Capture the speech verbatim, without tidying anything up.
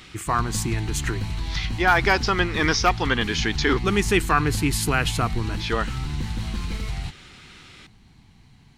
pharmacy industry. Yeah, I got some in, in the supplement industry too. Let me say pharmacy slash supplement. Sure.